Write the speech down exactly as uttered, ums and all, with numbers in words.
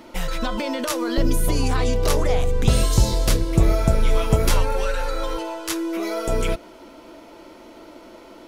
Now bend it over, let me see how you throw that, bitch.